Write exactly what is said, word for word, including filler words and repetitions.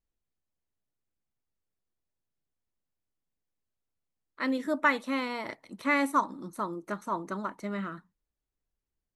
อันนี้คือไปแค่แค่สองสองจากสองจังหวัดใช่ไหมคะ